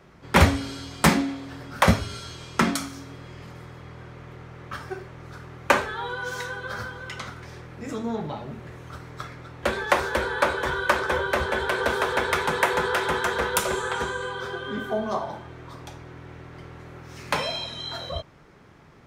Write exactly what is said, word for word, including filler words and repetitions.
你怎么那么忙？你疯了哦！